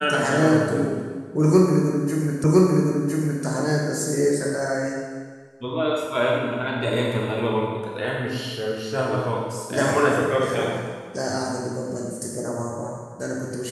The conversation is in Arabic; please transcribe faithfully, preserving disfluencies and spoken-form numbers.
امتحانات والغنم اللي بنجيب من الغنم اللي بنجيب من الامتحانات، بس ايه سلاعي. والله يا اسطى ايام الامتحانات دي ايام كانت غريبه برضه، كانت ايام مش مش سهله خالص، لا ايام منى ذكريات حلوه. لا قاعدة اللي كنا بنفتكرها مع بعض، ده انا كنت